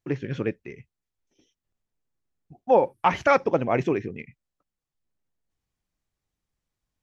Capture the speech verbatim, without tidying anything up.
ですよね、それって。もう明日とかでもありそうですよね。